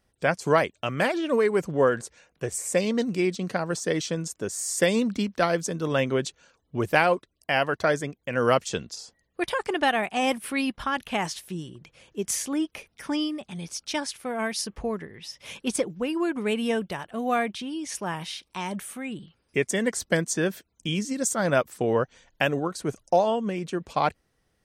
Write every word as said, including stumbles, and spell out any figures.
That's right. Imagine a way with words, the same engaging conversations, the same deep dives into language without advertising interruptions. We're talking about our ad-free podcast feed. It's sleek, clean, and it's just for our supporters. It's at waywardradio.org slash ad-free. It's inexpensive, easy to sign up for, and works with all major podcasts.